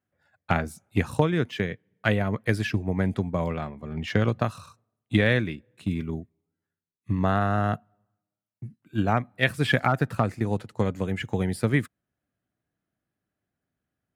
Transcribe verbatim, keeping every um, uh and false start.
אז יכול להיות שהיה איזשהו מומנטום בעולם, אבל אני שואל אותך, יעלי, כאילו, מה, למ, איך זה שאת התחלת לראות את כל הדברים שקורים מסביב?